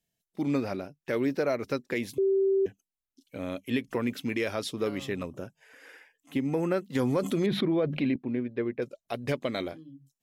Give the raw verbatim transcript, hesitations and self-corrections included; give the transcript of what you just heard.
पूर्ण झाला. त्यावेळी तर अर्थात काहीच इलेक्ट्रॉनिक्स मीडिया हा सुद्धा विषय नव्हता. किंबहुना जेव्हा तुम्ही सुरुवात केली पुणे विद्यापीठात अध्यापनाला